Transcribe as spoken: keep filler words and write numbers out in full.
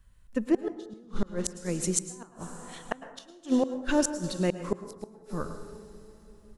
The village knew her as Crazy Sal, and the children were accustomed to make cruel sport of her.